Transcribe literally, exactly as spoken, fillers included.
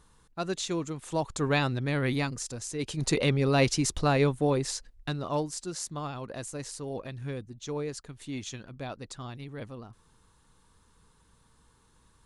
Other children flocked around the merry youngster, seeking to emulate his play or voice, and the oldsters smiled as they saw and heard the joyous confusion about the tiny reveller.